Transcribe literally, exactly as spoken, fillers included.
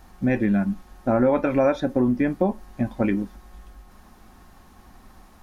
Maryland, para luego trasladarse por un tiempo en Hollywood.